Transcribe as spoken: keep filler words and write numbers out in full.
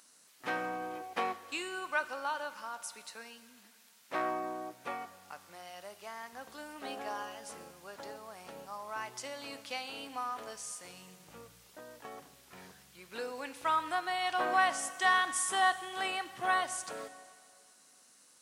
You broke a lot of hearts between. I've met a gang of gloomy guys who were doing alright till you came on the scene. You blew in from the Middle West and certainly impressed